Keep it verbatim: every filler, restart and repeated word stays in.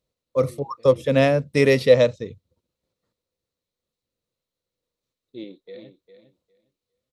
और fourth option है तेरे शहर से। ठीक है।